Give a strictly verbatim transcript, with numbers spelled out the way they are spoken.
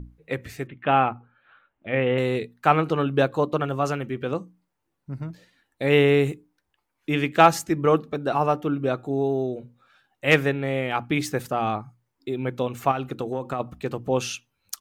επιθετικά ε, κάναν τον Ολυμπιακό, τον ανεβάζαν επίπεδο. Mm-hmm. Ε, ειδικά στην πρώτη πεντάδα του Ολυμπιακού έδαινε απίστευτα με τον Φαλ και το walk-up και το πώς